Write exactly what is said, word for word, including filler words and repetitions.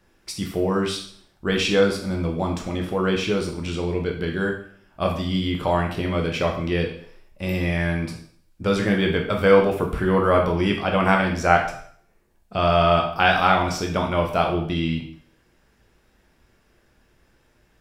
sixty-fours ratios, and then the one twenty-four ratios, which is a little bit bigger, of the E E car and camo that y'all can get. And those are going to be a bit available for pre-order, I believe. I don't have an exact, uh, I, I honestly don't know if that will be